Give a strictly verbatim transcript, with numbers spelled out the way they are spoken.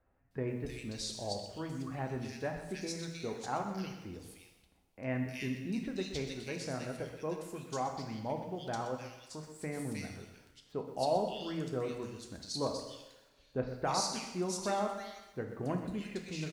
They dismiss all three. You had investigators go out in the field, and in each of the cases, they found out that folks were dropping multiple ballots for family members. So all three of those were dismissed. Look, the Stop the Steal crowd, they're going to be shifting their